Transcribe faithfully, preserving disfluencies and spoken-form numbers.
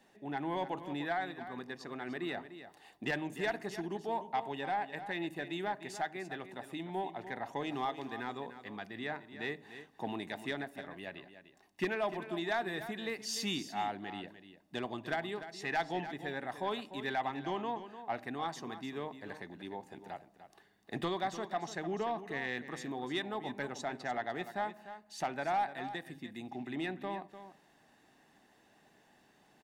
una nueva oportunidad de comprometerse con Almería, de anunciar que su grupo apoyará estas iniciativas que saquen del ostracismo al que Rajoy nos ha condenado en materia de comunicaciones ferroviarias. Tiene la oportunidad de decirle sí a Almería. De lo contrario, será cómplice de Rajoy y del abandono al que nos ha sometido el Ejecutivo Central. En todo caso, estamos seguros que el próximo Gobierno, con Pedro Sánchez a la cabeza, saldará el déficit de incumplimiento